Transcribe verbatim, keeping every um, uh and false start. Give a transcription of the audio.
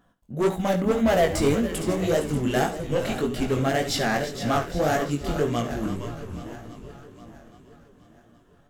Guok maduong' marateng' tugo gi adhula mokiko kido marachar, makwar gi kido mabulu.